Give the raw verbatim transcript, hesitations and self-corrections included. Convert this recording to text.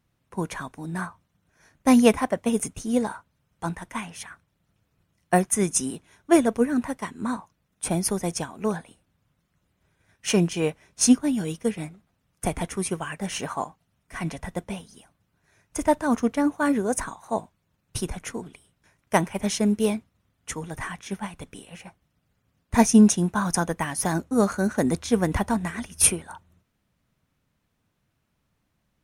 不吵不闹，半夜他把被子踢了，帮他盖上，而自己为了不让他感冒，蜷缩在角落里。甚至习惯有一个人在他出去玩的时候看着他的背影，在他到处沾花惹草后替他处理，赶开他身边除了他之外的别人。他心情暴躁的打算恶狠狠地质问他到哪里去了。